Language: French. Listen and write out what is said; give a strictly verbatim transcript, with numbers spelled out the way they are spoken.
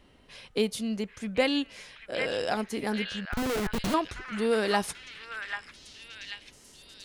est une des plus belles, euh, un, un des plus beaux exemples de la